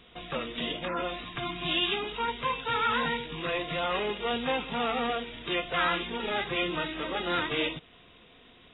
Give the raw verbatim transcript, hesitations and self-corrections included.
मैं जाऊं बलहार, ये कान सुना दे मत बना दे।